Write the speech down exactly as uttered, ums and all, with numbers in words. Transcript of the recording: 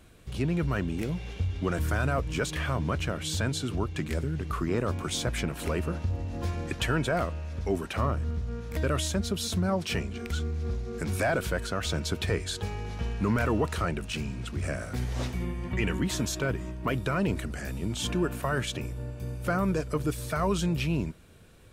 Beginning of my meal, when I found out just how much our senses work together to create our perception of flavor, it turns out, over time, that our sense of smell changes, and that affects our sense of taste, no matter what kind of genes we have. In a recent study, my dining companion, Stuart Firestein, found that of the thousand genes